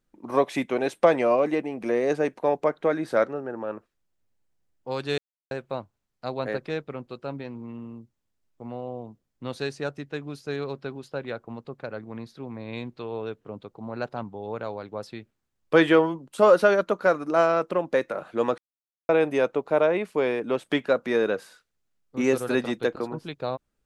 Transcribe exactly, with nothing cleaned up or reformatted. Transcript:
rockcito en español y en inglés, ahí como para actualizarnos, mi hermano. Oye, epa, aguanta Eh, que de pronto también, como, no sé si a ti te guste o te gustaría como tocar algún instrumento o de pronto como la tambora o algo así. Pues yo so- sabía tocar la trompeta. Lo máximo que aprendí a tocar ahí fue los picapiedras Uy, y pero la Estrellita, trompeta es ¿cómo es? complicado.